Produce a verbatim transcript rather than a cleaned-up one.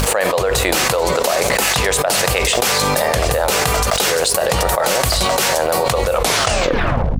frame builder to build the bike to your specifications and um, to your aesthetic requirements, and then we'll build it up.